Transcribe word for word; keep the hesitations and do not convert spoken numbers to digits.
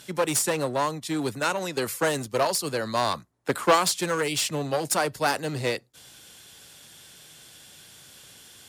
everybody sang along to with not only their friends, but also their mom. The cross-generational multi-platinum hit